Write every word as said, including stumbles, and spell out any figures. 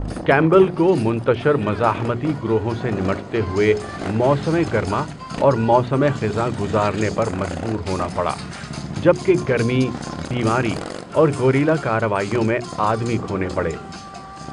Campbell को मुंतशर मज़ाहमती ग्रोहों से निमटते हुए मौसम गर्मा और मौसम ख़िज़ां गुजारने पर मजबूर होना पड़ा, जबकि गर्मी, बीमारी और गोरीला कार्रवाइयों में आदमी खोने पड़े।